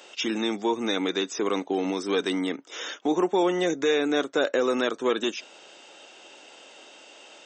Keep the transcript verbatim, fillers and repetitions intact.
щільним вогнем, йдеться в ранковому зведенні. В угрупованнях Де Ен Ер та Ел Ен Ер твердять,